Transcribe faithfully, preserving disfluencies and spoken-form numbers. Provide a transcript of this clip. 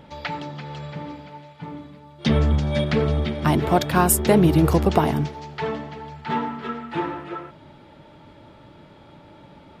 Ein Podcast der Mediengruppe Bayern.